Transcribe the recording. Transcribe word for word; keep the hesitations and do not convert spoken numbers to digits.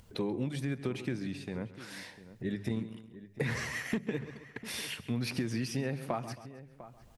Um dos diretores que existem, né? Ele tem... um dos que existem é fato.